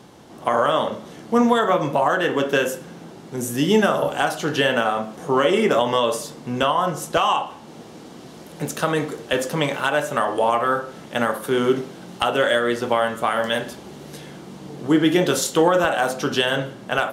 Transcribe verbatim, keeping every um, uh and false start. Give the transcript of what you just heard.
our own. When we're bombarded with this xenoestrogen uh, parade almost non-stop, it's coming, it's coming at us in our water and our food, other areas of our environment. We begin to store that estrogen, and at